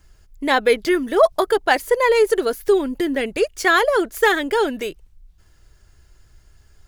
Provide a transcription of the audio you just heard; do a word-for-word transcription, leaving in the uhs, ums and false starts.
నా బెడ్రూమ్లో ఒక పర్సనలైజ్డ్ వస్తువు ఉంటుందంటే చాలా ఉత్సాహంగా ఉంది.